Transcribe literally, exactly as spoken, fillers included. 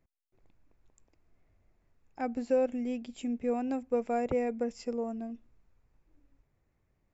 обзор лиги чемпионов бавария барселона